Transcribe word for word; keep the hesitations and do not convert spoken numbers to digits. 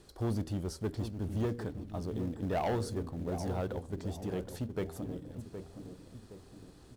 Positives wirklich bewirken, also in, in der Auswirkung, weil sie halt auch wirklich direkt Feedback von ihnen.